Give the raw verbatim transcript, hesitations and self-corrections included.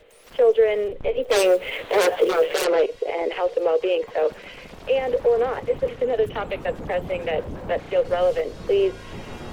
children, anything that has to do with families and health and well-being. So, and or not, if this is another topic that's pressing that, that feels relevant, please